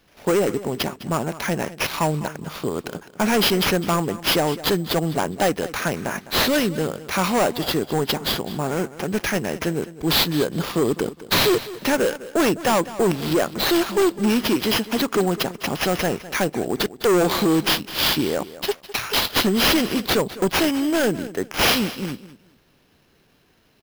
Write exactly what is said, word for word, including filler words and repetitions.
回来就跟我讲，妈，那太奶超难喝的。阿泰先生帮我们教正宗蓝带的太奶，所以呢，他后来就觉得跟我讲说，妈，那那太奶真的不是人喝的，是它的味道不一样。所以会理解，就是他就跟我讲，早知道在泰国我就多喝几些哦，就它呈现一种我在那里的记忆。